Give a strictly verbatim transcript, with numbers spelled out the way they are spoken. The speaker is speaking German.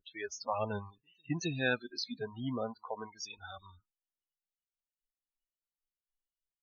dass wir jetzt warnen, hinterher wird es wieder niemand kommen gesehen haben.